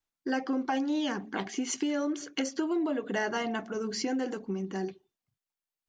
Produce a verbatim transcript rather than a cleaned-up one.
La compañía Praxis Films estuvo involucrada en la producción del documental.